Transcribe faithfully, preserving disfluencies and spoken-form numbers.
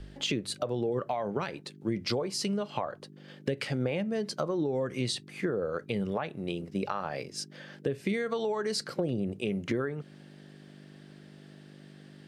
statutes of the Lord are right, rejoicing the heart. The commandment of the Lord is pure, enlightening the eyes. The fear of the Lord is clean, enduring